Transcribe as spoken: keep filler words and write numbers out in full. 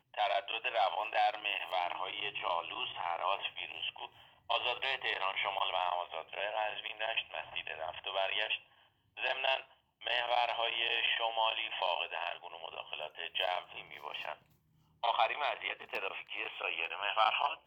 تردد روان در محورهای جالوس، هرات، فیروزکوه، آزادراه تهران شمال و آزادراه قزوین دشت مسیر رفت و برگشت. ضمناً محورهای شمالی فاقد هر گونه مداخلات جوی می باشند. آخرین وضعیت ترافیکی سایر محورها